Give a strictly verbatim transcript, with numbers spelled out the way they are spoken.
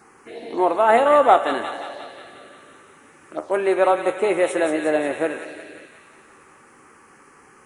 أمور ظاهرة وباطنة. قل لي بربك كيف يسلم إذا لم يفر؟